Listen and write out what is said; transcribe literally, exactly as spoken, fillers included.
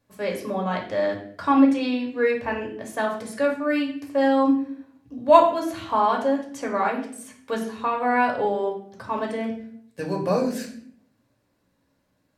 It's more like the comedy route and a self-discovery film. What was harder to write? Was horror or comedy? They were both.